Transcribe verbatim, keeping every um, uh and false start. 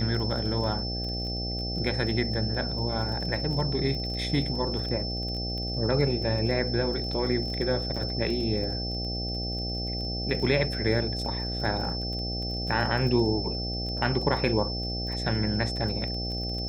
كاسيميرو بقى اللي هو جسدي جدا، لا هو لعيب برضو ايه شيك برضو في لعب. الراجل لعب دوري ايطالي وكده فتلاقيه، ولعب في الريال صح، فعنده عنده كرة حلوة احسن من ناس تانية يعني.